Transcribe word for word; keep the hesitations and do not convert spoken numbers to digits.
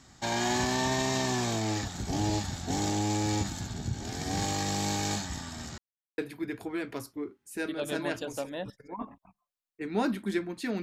Il y a du coup des problèmes parce que c'est Il ma- sa avait mère menti à sa mère. concernant moi. Et moi, du coup, j'ai menti. On